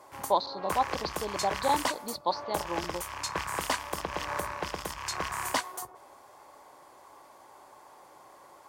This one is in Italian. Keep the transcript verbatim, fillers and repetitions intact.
composto da quattro stelle d'argento disposte a rombo.